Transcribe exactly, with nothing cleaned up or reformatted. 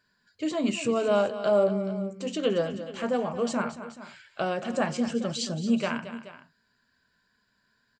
就像你说的，嗯，就这个人他在网络上，呃，他展现出一种神秘感，